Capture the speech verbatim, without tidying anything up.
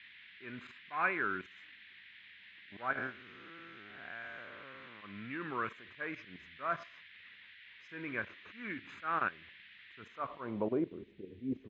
inspires writers on numerous occasions, thus sending a huge sign to suffering believers that he's